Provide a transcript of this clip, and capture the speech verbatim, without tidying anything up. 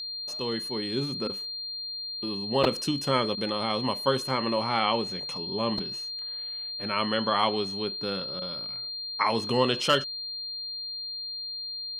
story for you. This is the it was one of two times I've been in Ohio. It was my first time in Ohio. I was in Columbus, and I remember I was with the uh, I was going to church.